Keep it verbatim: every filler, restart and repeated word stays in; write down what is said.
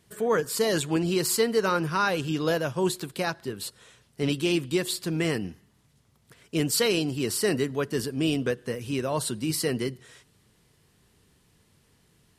For it says, when he ascended on high, he led a host of captives, and he gave gifts to men. In saying he ascended, what does it mean but that he had also descended?